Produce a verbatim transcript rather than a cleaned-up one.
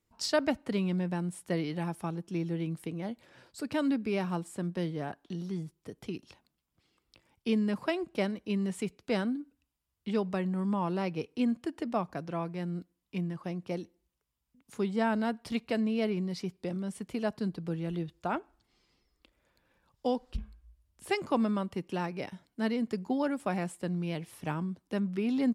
matchar bettringen med vänster, i det här fallet lill och ringfinger, så kan du be halsen böja lite till. Innerskänken, inner sittben, jobbar i normalläge, inte tillbakadragen innerskänkel. Får gärna trycka ner inner sittben, men se till att du inte börjar luta. Och sen kommer man till ett läge när det inte går att få hästen mer fram. Den vill inte